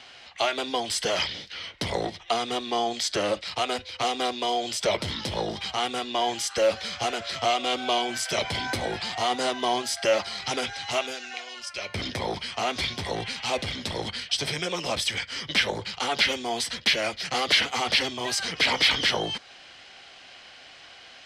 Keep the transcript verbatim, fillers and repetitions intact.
I'm a monster. I'm a monster. I'm a I'm a monster. I'm a monster. I'm a I'm a monster. I'm a monster. I'm a I'm a monster. I'm I'm je te fais même un drap si tu veux. I'm a monstre. I'm a I'm a monstre.